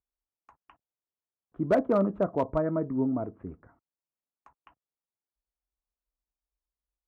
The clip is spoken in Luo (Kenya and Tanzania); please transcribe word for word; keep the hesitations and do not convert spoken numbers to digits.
Kibaki nochako apaya maduong' mar Thika.